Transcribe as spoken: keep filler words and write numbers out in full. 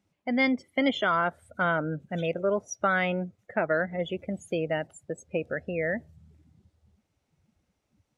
And then to finish off, um, I made a little spine cover. As you can see, that's this paper here.